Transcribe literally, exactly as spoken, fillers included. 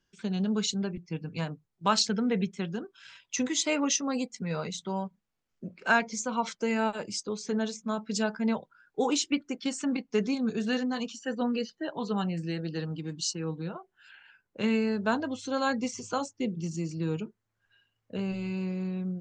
Bu senenin başında bitirdim. Yani başladım ve bitirdim. Çünkü şey hoşuma gitmiyor. İşte o ertesi haftaya işte o senarist ne yapacak? Hani o, o iş bitti, kesin bitti değil mi? Üzerinden iki sezon geçti, o zaman izleyebilirim gibi bir şey oluyor. Ee, ben de bu sıralar This Is Us diye bir dizi izliyorum. Ee,